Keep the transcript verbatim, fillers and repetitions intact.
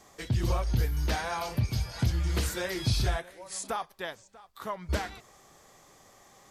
Take you up and down. Do you say, Shaq, stop that, come back.